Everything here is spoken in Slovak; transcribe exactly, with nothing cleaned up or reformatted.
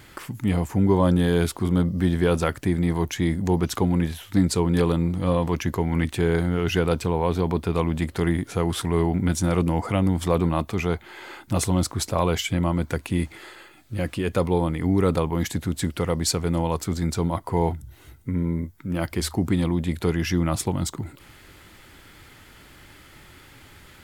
jeho fungovanie, skúsme byť viac aktívni voči vôbec komunite cudzincov, nielen voči komunite žiadateľov azyl, alebo teda ľudí, ktorí sa usilujú medzinárodnú ochranu, vzhľadom na to, že na Slovensku stále ešte nemáme taký nejaký etablovaný úrad alebo inštitúciu, ktorá by sa venovala cudzincom ako nejakej skupine ľudí, ktorí žijú na Slovensku.